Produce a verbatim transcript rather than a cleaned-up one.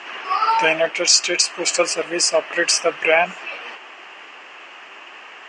The United States Postal Service operates the brand.